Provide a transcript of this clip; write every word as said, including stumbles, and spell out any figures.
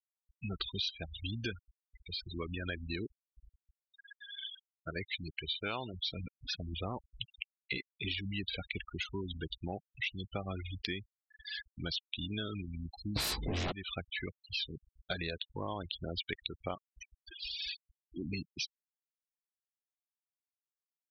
notre sphère vide, que ça se voit bien la vidéo, avec une épaisseur, donc ça, ça nous a. Et, et j'ai oublié de faire quelque chose bêtement, je n'ai pas rajouté ma spline, donc du coup j'ai des fractures qui sont aléatoires et qui ne respectent pas les